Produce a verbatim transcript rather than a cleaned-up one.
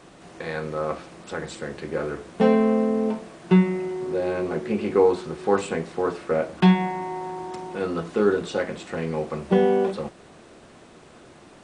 and the second string together. Then my pinky goes to the fourth string, fourth fret, and the third and second string open. So